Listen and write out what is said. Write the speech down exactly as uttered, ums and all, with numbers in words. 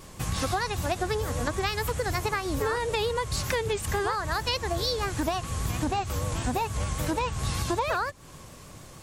ところでこれ飛ぶにはどのくらいの速度出せばいいの？なんで今聞くんですか？もうローテートでいいや。飛べ飛べ飛べ飛べ飛べ。